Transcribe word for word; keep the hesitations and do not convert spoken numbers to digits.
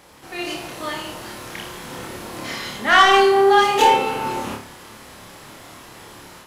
Pretty plain. And I like